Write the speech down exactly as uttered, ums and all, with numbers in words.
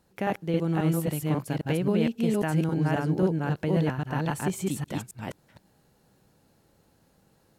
devono essere consapevoli che stanno usando una pedalata assistita.